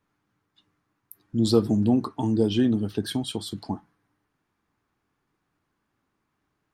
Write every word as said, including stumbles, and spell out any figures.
Nous avons donc engagé une réflexion sur ce point.